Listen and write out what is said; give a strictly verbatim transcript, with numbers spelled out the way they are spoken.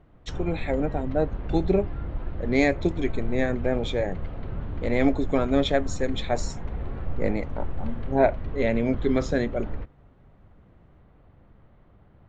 مش كل الحيوانات عندها قدرة إن هي تدرك إن هي عندها مشاعر. يعني هي ممكن تكون عندها مشاعر بس هي مش حاسة. يعني عندها، يعني ممكن مثلا يبقى